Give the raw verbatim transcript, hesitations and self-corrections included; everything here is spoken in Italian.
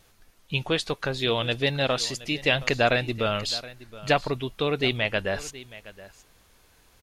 In questa occasione vennero assistiti anche da Randy Burns, già produttore dei Megadeth.